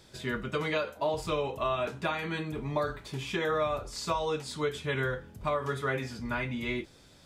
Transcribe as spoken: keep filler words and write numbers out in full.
Here, but then we got also uh, Diamond Mark Teixeira, solid switch hitter. Power versus righties is ninety-eight.